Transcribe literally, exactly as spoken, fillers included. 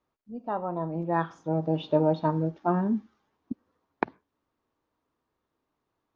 می‌توانم این رقص را داشته باشم، لطفا؟